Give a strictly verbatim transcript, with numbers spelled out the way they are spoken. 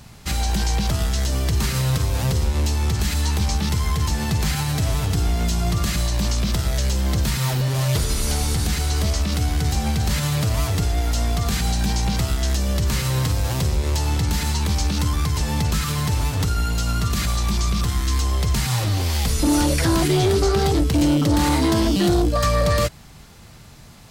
Call me by the big light of the